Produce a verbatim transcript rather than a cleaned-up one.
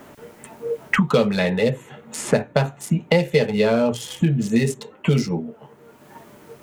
Tout comme la nef, sa partie inférieure subsiste toujours.